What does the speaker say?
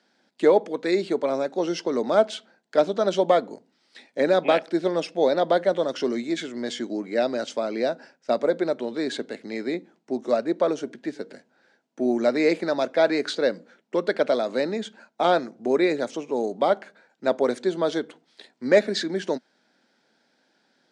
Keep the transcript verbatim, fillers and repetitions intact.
και όποτε είχε ο Παναθηναϊκός δύσκολο μάτς, καθόταν στον πάγκο. Ένα ναι. μπακ, τι θέλω να σου πω, ένα μπακ να τον αξιολογήσεις με σιγουριά, με ασφάλεια, θα πρέπει να τον δεις σε παιχνίδι που και ο αντίπαλος επιτίθεται. Που δηλαδή έχει να μαρκάρει εξτρέμ. Τότε καταλαβαίνεις αν μπορεί αυτό το μπακ να πορευτείς μαζί του. Μέχρι στιγμής τον